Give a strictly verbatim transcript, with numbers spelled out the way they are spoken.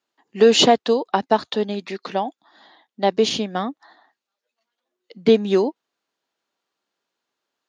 Le château appartenait du clan Nabeshima daimyō.